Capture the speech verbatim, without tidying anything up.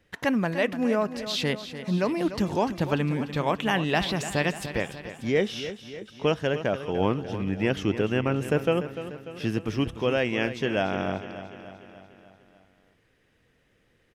כאן מלא דמויות שהן לא מיותרות, אבל הן מיותרות לעלילה שהסרט סיפר. יש כל החלק האחרון, שאני מניח שהוא יותר נאמן לספר, שזה פשוט כל העניין של ה...